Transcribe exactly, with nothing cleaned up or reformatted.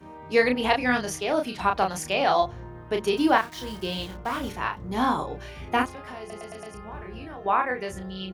You're going to be heavier on the scale if you topped on the scale, but did you actually gain body fat? No. That's because water, you know, water doesn't mean